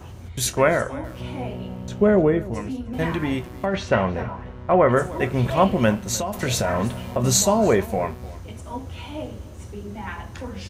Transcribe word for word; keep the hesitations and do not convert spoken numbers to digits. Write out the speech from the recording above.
Square. Okay. Square waveforms tend to be harsh sounding. However, they can complement the softer sound of the saw waveform. It's okay to be mad for